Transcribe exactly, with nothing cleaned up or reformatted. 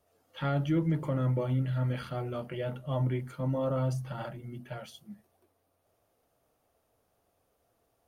تعجب میکنم با این همه خلاقیت امریکا ما را از تحریم میترسونه.